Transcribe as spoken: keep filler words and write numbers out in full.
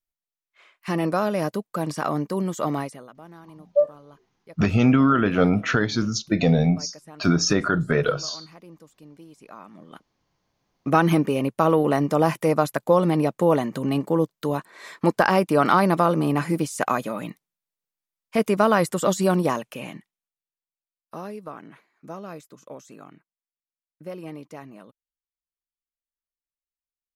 Hänen vaalea tukkansa on tunnusomaisella banaaninutturalla. The Hindu religion traces its beginnings to the sacred Vedas. Vanhempieni paluulento lähtee vasta kolmen ja puolen tunnin kuluttua, mutta äiti on aina valmiina hyvissä ajoin. Heti valaistusosion jälkeen. Aivan, valaistusosion. Veljeni Daniel.